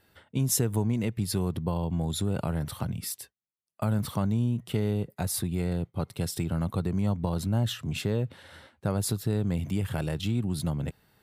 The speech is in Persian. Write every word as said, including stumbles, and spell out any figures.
این سومین اپیزود با موضوع آرندخانی است. آرندخانی که از سوی پادکست ایران آکادمیا بازنشر میشه توسط مهدی خلجی روزنامه‌نگار.